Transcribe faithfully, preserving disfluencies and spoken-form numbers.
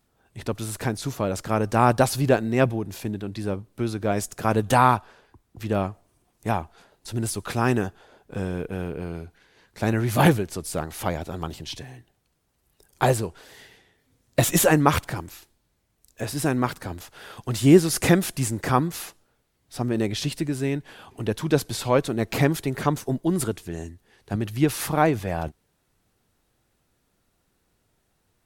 Ich glaube, das ist kein Zufall, dass gerade da das wieder einen Nährboden findet und dieser böse Geist gerade da wieder, ja, zumindest so kleine, äh, äh, kleine Revivals sozusagen feiert an manchen Stellen. Also, es ist ein Machtkampf. Es ist ein Machtkampf. Und Jesus kämpft diesen Kampf, das haben wir in der Geschichte gesehen, und er tut das bis heute und er kämpft den Kampf um unsretwillen, damit wir frei werden.